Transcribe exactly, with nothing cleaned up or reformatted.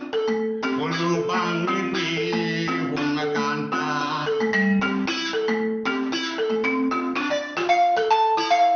คนลูกบางไม่มีวงการตา